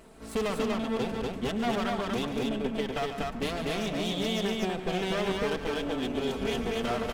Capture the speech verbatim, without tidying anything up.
என்ன வரம் வேண்டும் என்று கேட்டால், நீயே எனக்கு பிள்ளையாக பிறக்க வேண்டும் என்று வேண்டுகிறார்.